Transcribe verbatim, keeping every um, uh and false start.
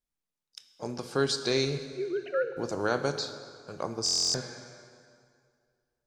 On the first day with a rabbit, and on the second